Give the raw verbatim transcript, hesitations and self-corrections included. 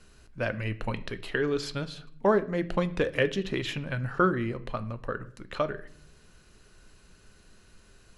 That may point to carelessness, or it may point to agitation and hurry upon the part of the cutter.